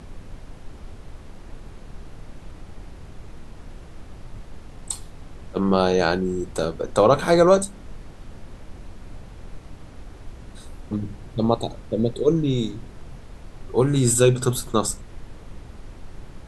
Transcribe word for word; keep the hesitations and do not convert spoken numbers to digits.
طب ما يعني طب انت وراك حاجة دلوقتي؟ طب ما تع- طب ما تقول لي، قول لي ازاي بتبسط نفسك.